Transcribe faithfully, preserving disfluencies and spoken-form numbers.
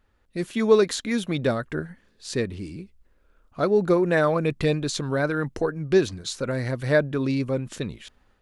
"If you will excuse me, Doctor," said he, "I will go now and attend to some rather important business that I have had to leave unfinished."